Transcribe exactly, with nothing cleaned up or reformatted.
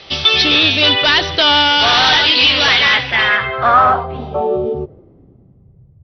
Choosing pastor.